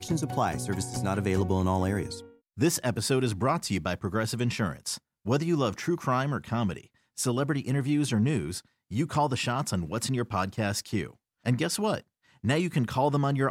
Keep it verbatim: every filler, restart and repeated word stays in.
Restrictions apply. Services not available in all areas. This episode is brought to you by Progressive Insurance. Whether you love true crime or comedy, celebrity interviews or news, you call the shots on what's in your podcast queue. And guess what? Now you can call them on your